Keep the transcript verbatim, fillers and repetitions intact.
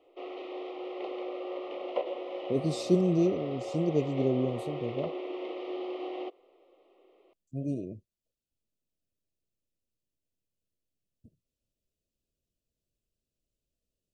Peki şimdi şimdi peki girebiliyor musun peki? Şimdi